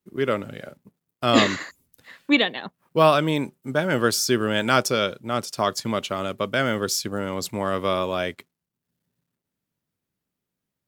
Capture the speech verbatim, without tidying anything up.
We don't know yet. Um, we don't know. Well, I mean, Batman versus Superman, not to not to talk too much on it, but Batman versus Superman was more of a like